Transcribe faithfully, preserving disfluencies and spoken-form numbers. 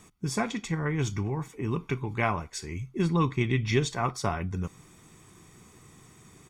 The Sagittarius Dwarf Elliptical Galaxy is located just outside the Milky Way.